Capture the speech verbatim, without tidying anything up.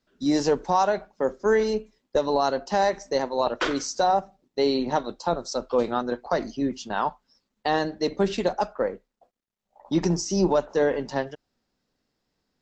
use their product for free. They have a lot of text. They have a lot of free stuff. They have a ton of stuff going on. They're quite huge now. And they push you to upgrade. You can see what their intention